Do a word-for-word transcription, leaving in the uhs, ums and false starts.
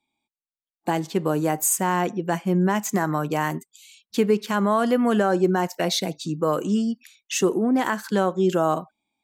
بلکه باید سعی و همت نمایند که به کمال ملایمت و شکیبایی شؤون اخلاقی را